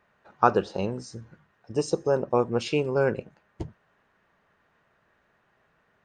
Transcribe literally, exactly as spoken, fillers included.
Other things, a discipline of machine learning.